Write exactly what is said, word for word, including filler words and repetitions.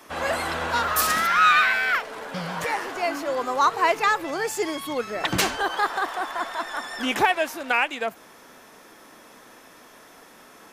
见识见识我们王牌家族的心理素质。你看的是哪里的？